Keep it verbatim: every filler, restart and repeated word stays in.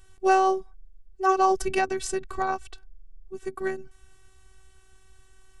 Well, not altogether, said Kraft, with a grin.